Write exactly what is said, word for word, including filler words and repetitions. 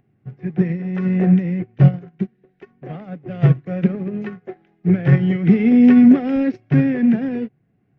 देने का वादा करो, मैं यूं ही मस्त न